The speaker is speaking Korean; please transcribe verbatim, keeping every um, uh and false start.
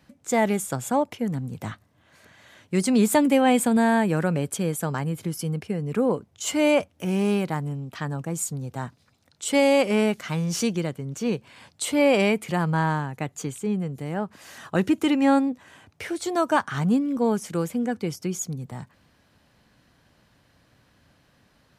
자를 써서 표현합니다. 요즘 일상대화에서나 여러 매체에서 많이 들을 수 있는 표현으로 최애라는 단어가 있습니다. 최애 간식이라든지 최애 드라마 같이 쓰이는데요. 얼핏 들으면 표준어가 아닌 것으로 생각될 수도 있습니다.